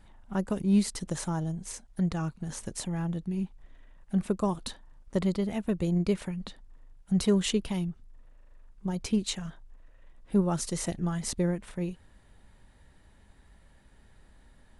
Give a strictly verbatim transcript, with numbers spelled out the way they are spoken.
I got used to the silence and darkness that surrounded me, and forgot that it had ever been different, until she came, my teacher, who was to set my spirit free.